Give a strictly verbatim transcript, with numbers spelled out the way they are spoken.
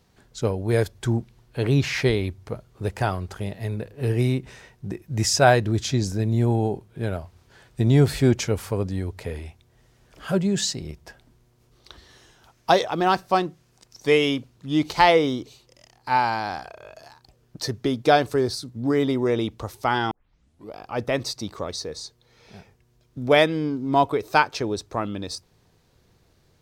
So we have to reshape the country and re decide which is the new, you know, the new future for the U K. How do you see it? I, I mean, I find the U K uh, to be going through this really, really profound identity crisis. Yeah. When Margaret Thatcher was Prime Minister,